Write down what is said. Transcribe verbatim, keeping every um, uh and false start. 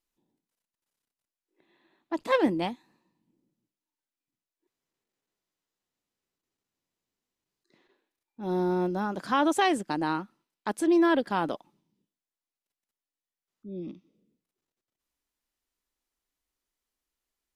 まあ多分ね、うーん、なんだ、カードサイズかな。厚みのあるカード。うん。